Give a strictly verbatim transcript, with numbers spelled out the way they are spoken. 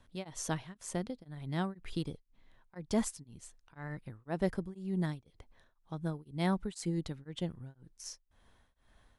Yes, I have said it, and I now repeat it. Our destinies are irrevocably united, although we now pursue divergent roads.